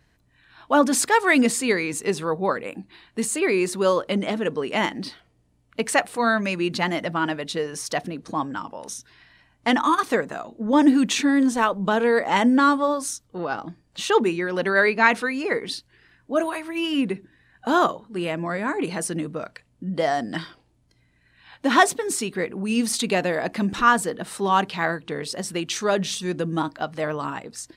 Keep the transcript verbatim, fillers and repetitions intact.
While discovering a series is rewarding, the series will inevitably end. Except for maybe Janet Ivanovich's Stephanie Plum novels. An author, though, one who churns out butter and novels, well, she'll be your literary guide for years. What do I read? Oh, Liane Moriarty has a new book. Done. The Husband's Secret weaves together a composite of flawed characters as they trudge through the muck of their lives.